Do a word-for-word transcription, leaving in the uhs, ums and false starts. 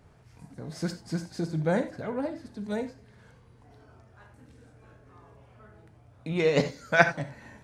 That was Sister, Sister, Sister Banks. All right, Sister Banks. Yeah.